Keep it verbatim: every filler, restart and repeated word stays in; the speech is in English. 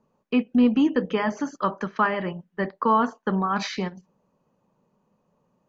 It may be the gases of the firing that caused the Martians.